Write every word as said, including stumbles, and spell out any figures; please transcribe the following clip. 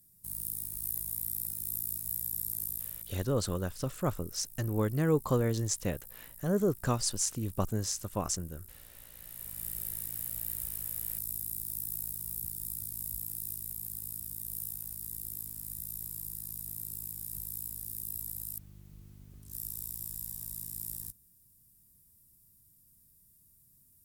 You had also left off ruffles and wore narrow collars instead, and little cuffs with sleeve buttons to fasten them.